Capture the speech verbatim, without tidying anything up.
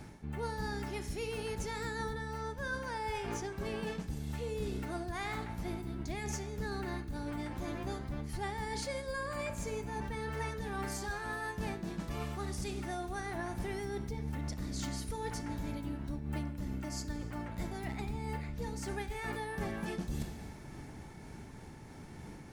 Walk your feet down all the way to me. People laughing and dancing all night long, and then the flashing lights, see the band playing their own song, and you wanna see the world through different eyes just for tonight, and you're hoping that this night won't ever end. You'll surrender if you